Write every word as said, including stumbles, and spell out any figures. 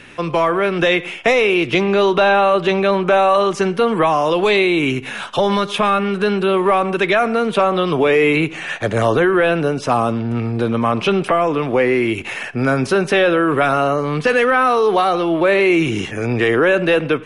on borrowing day. Hey, jingle bell, jingle bells, and then roll away. Home of Chand and the run to the Gandon Shandon way. And all the rend and sand and the mansion fallen way. And then since they're round, and they roll while away. And they rend in the